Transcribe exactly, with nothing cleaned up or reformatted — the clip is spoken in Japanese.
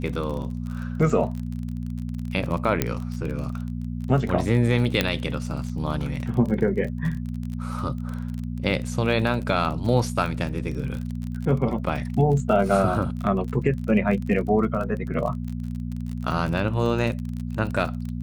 けど。嘘？え、わかるよ、それは。マジか。俺全然見てないけどさ、そのアニメ。オッケーオッケー。え、それなんかモンスターみたいに出てくる。いっぱい。モンスターがあのポケットに入ってるボールから出てくるわ。ああ、なるほどね。なんか